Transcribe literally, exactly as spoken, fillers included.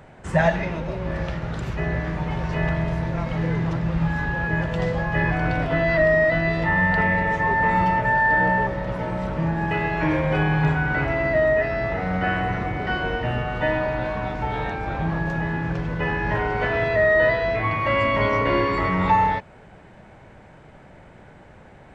Salve mo to.